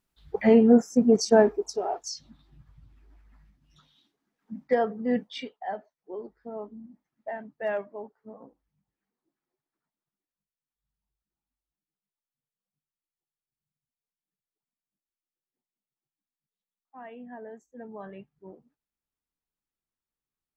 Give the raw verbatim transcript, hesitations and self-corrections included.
ওটাই বুঝছি কিছু আর কিছু আছে। W T F, welcome. Vampire, welcome. Hi, hello, assalamu alaikum.